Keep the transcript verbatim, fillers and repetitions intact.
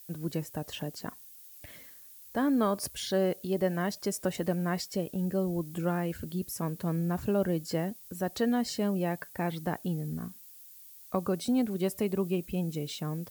dwudziesta trzecia. Ta noc przy jedenaście sto siedemnaście Inglewood Drive, Gibsonton na Florydzie zaczyna się jak każda inna. O godzinie dwudziestej drugiej pięćdziesiąt